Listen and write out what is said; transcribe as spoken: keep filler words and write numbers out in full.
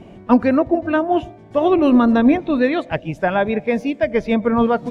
aunque no cumplamos todos los mandamientos de Dios. Aquí está la Virgencita que siempre nos va